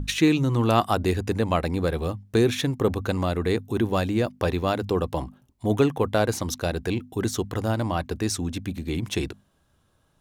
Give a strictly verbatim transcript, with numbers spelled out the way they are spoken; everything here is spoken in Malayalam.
റഷ്യയിൽ നിന്നുള്ള അദ്ദേഹത്തിന്റെ മടങ്ങിവരവ് പേർഷ്യൻ പ്രഭുക്കന്മാരുടെ ഒരു വലിയ പരിവാരത്തോടൊപ്പം മുഗൾ കൊട്ടാര സംസ്കാരത്തിൽ ഒരു സുപ്രധാന മാറ്റത്തെ സൂചിപ്പിക്കുകയും ചെയ്തു.